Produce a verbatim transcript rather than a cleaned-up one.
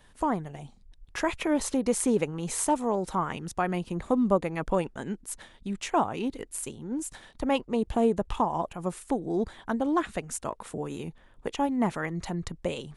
Finally, treacherously deceiving me several times by making humbugging appointments, you tried, it seems, to make me play the part of a fool and a laughing-stock for you, which I never intend to be.